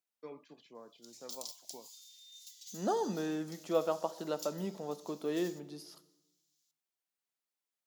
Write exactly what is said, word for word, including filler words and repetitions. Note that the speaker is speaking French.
autour, tu vois, tu veux savoir tout quoi. Non, mais vu que tu vas faire partie de la famille, qu'on va se côtoyer, je me dis,